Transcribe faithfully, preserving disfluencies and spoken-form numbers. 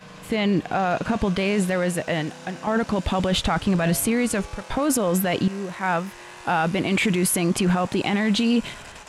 within uh, a couple days, there was an, an article published talking about a series of proposals that you have uh, been introducing to help the energy